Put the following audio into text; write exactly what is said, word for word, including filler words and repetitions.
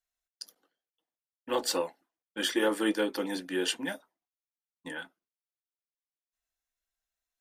No co, jeśli ja wyjdę, to nie zbijesz mnie? Nie.